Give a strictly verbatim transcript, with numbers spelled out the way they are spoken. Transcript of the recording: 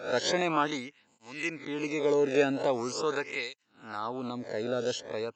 ರಕ್ಷಣೆ ಮಾಡಿ ಮುಂದಿನ ಪೀಳಿಗೆಗಳವ್ರಿಗೆ ಅಂತ ಉಳಿಸೋದಕ್ಕೆ ನಾವು ನಮ್ಮ ಕೈಲಾದಷ್ಟು ಪ್ರಯತ್ನ